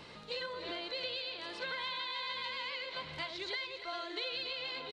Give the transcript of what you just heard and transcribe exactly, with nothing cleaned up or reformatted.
You may be as brave as you make believe.